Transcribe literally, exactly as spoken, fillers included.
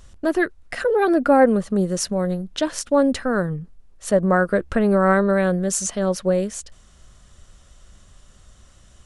"Mother, come round the garden with me this morning, just one turn," said Margaret, putting her arm around Missus Hale's waist.